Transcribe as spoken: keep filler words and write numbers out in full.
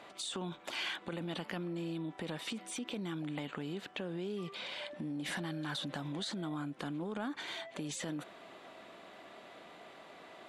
so mbola miaraka amin'ny mopera fitsika ny amin'ilay roa hevitra hoe ny fananana azon-damosina ho an'ny tanora dia isan'ny